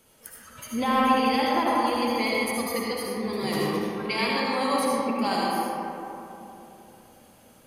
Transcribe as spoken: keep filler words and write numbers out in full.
La habilidad para unir diferentes conceptos en uno nuevo, creando nuevos significados.